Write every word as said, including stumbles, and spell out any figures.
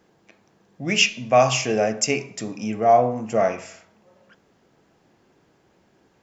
which bus should I take to Irau Drive